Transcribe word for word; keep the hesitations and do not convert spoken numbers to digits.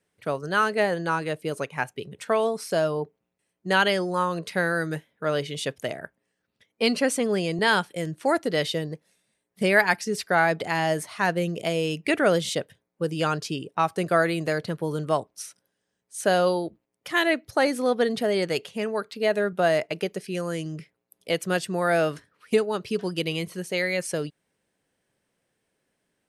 control of the Naga, and the Naga feels like it has to be in control, so not a long-term relationship there. Interestingly enough, in fourth edition, they are actually described as having a good relationship with Yuan-ti, often guarding their temples and vaults. So, kind of plays a little bit into that they can work together, but I get the feeling it's much more of, we don't want people getting into this area, so